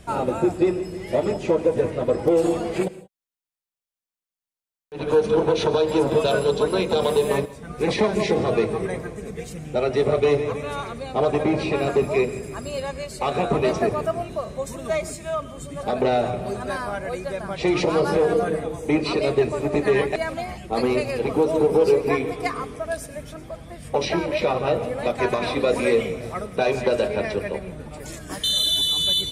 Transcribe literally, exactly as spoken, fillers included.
Number sixteen, Amit Shorga, just number four. সবাইকে উঠে দাঁড়ানোর জন্য এটা আমাদের রেশন হবে তারা যেভাবে আমাদের বীর সেনাদেরকে আঘাত এনেছে আমরা সেই সমস্ত বীর সেনাদের স্মৃতিতে আমি রিকোয়েস্ট করবো রেফারি অসীম সাহা তাকে বাঁশি বাজিয়ে টাইমটা দেখার জন্য।